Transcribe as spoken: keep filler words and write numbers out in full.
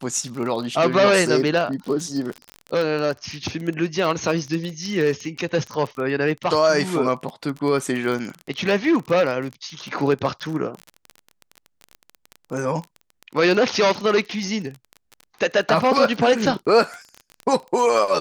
possible aujourd'hui. Ah bah ouais, non mais là. C'est possible. Oh là là, tu, tu fais de le dire, hein, le service de midi, euh, c'est une catastrophe. Il y en avait partout. Ouais, ils font euh... n'importe quoi, ces jeunes. Et tu l'as vu ou pas, là, le petit qui courait partout, là? Bah non. Bah, il y en a qui rentrent dans la cuisine. T'as, t'as, t'as ah, pas ouais. entendu parler de ça? Oh, oh,